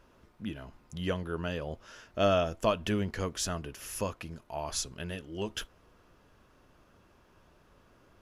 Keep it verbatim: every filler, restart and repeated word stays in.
you know, younger male, uh, thought doing coke sounded fucking awesome, and it looked